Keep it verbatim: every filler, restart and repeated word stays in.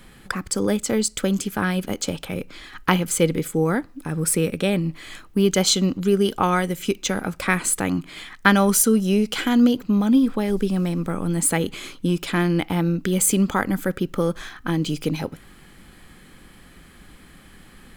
capital letters, twenty-five at checkout. I have said it before, I will say it again. We Edition really are the future of casting, and also you can make money while being a member on the site. You can um, be a scene partner for people, and you can help with